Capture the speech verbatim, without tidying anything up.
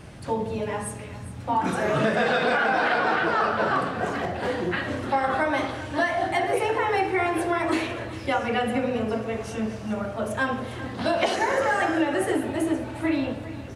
Tolkien-esque thoughts or far from it. But at the same time, my parents weren't like, yeah, my dad's giving me a look like she's nowhere close. Um, but my parents were like, you know, this is this is pretty